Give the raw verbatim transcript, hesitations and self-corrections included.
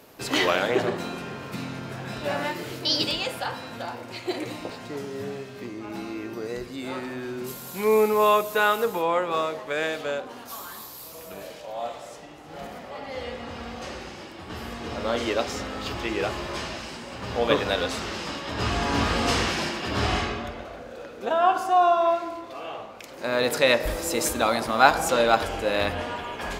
Skola jag är. Eating is such. To be with you. Moonwalk down the boardwalk, baby. Han har giras, tjugofyra. Och väldigt nervös. Love song! De tre siste dagene som har vært, så har vi vært eh,